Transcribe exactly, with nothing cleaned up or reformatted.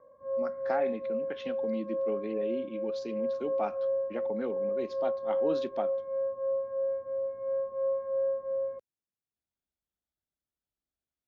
Uma carne que eu nunca tinha comido e provei aí e gostei muito foi o pato. Já comeu alguma vez pato? Arroz de pato.